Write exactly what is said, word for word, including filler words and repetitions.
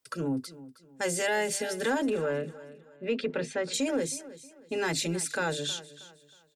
ткнуть. Озираясь и вздрагивая, Вики просочилась, иначе не скажешь,